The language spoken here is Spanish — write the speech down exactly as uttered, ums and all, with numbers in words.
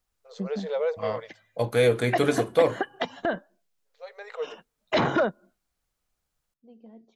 Sobre eso y la verdad es muy Ah, bonito. ok, ok, tú eres doctor. Soy médico.